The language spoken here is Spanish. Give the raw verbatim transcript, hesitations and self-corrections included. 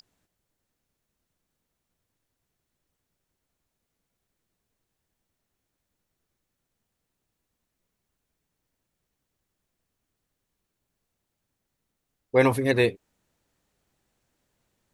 Bueno, fíjate,